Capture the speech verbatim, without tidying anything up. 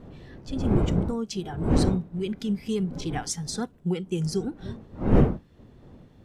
Chương trình của chúng tôi chỉ đạo nội dung Nguyễn Kim Khiêm, chỉ đạo sản xuất Nguyễn Tiến Dũng.